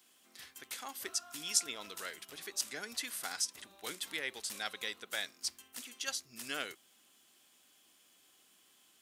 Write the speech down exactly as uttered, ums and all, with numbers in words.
The car fits easily on the road, but if it's going too fast, it won't be able to navigate the bends, and you just know